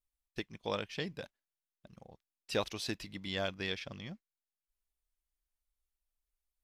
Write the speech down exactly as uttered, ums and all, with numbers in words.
teknik olarak şey de hani o tiyatro seti gibi yerde yaşanıyor.